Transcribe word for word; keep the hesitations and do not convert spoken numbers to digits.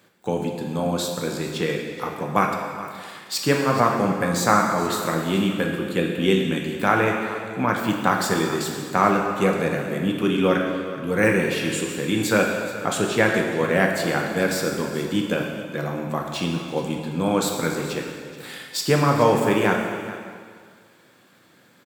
COVID nouăsprezece aprobat. Schema va compensa australienii pentru cheltuieli medicale, cum ar fi taxele de spital, pierderea veniturilor, durere și suferință asociate cu o reacție adversă dovedită de la un vaccin COVID nouăsprezece. Schema va oferi